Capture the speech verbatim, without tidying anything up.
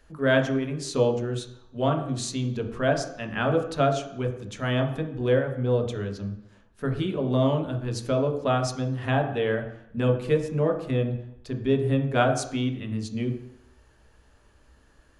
graduating soldiers, one who seemed depressed and out of touch with the triumphant blare of militarism, for he alone of his fellow-classmen had there no kith nor kin to bid him Godspeed in his new